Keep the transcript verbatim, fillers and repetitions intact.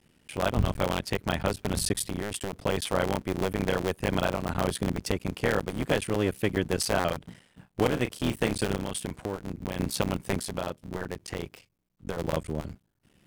well, I don't know if I want to take my husband of sixty years to a place where I won't be living there with him and I don't know how he's going to be taken care of. But you guys really have figured this out. What are the key things that are the most important when someone thinks about where to take their loved one?